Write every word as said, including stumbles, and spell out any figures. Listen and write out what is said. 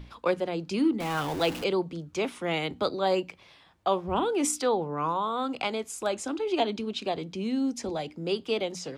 or that I do now, like, it'll be different. But, like, a wrong is still wrong. And it's, like, sometimes you got to do what you got to do to, like, make it and survive.